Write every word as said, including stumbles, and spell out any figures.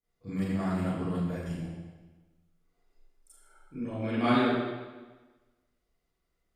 o minimálně na úroveň B týmu? No minimálně